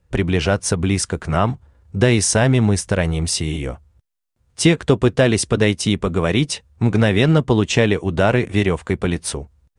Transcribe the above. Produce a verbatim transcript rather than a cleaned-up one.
приближаться близко к нам, да и сами мы сторонимся ее. Те, кто пытались подойти и поговорить, мгновенно получали удары веревкой по лицу.